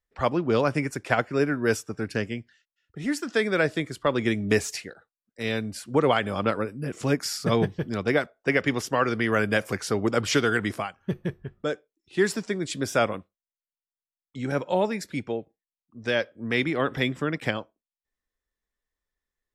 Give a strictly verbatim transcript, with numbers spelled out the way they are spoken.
probably will. I think it's a calculated risk that they're taking. But here's the thing that I think is probably getting missed here. And what do I know? I'm not running Netflix. So, you know, they got they got people smarter than me running Netflix. So I'm sure they're going to be fine. But here's the thing that you miss out on. You have all these people that maybe aren't paying for an account.